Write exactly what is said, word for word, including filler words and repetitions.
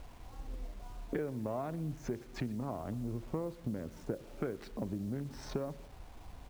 In nineteen sixty-nine, the first mist that fit on the moon's surface